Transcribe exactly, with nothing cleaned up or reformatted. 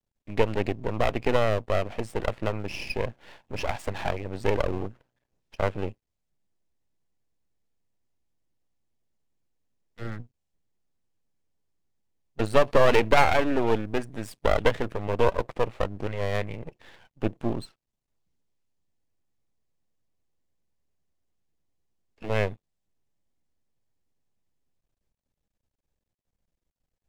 جامدة جدا. بعد كده ب- بحس الافلام مش مش احسن حاجة، مش زي الاول، مش عارف ليه. مم. بالظبط، اه الابداع قل والبيزنس بقى داخل في الموضوع اكتر، فالدنيا يعني بتبوظ. تمام.